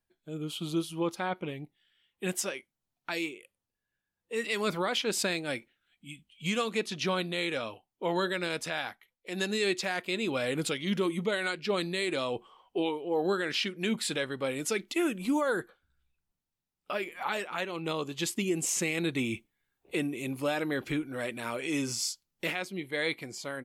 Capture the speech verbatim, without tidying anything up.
This is this is what's happening. And it's like, I, and, and with Russia saying like, you, you don't get to join NATO or we're going to attack. And then they attack anyway. And it's like, you don't, you better not join NATO or, or we're going to shoot nukes at everybody. It's like, dude, you are, I, I, I don't know, that just the insanity in, in Vladimir Putin right now is, it has me very concerned.